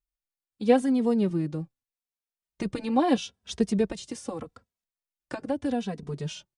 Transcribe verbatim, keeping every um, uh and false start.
Я за него не выйду. Ты понимаешь, что тебе почти сорок? Когда ты рожать будешь?